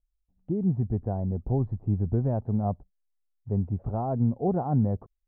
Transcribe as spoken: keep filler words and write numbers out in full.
Geben Sie bitte eine positive Bewertung ab. Wenn Sie Fragen oder Anmerkungen